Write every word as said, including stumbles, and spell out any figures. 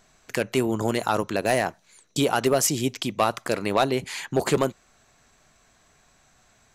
करते हुए उन्होंने आरोप लगाया कि आदिवासी हित की बात करने वाले मुख्यमंत्री